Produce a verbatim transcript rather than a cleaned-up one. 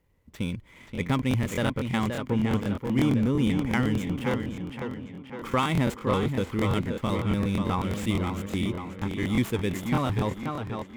The company has set up accounts for more than three million parents and children. Cry has closed the three hundred twelve million dollars Series B after use of its telehealth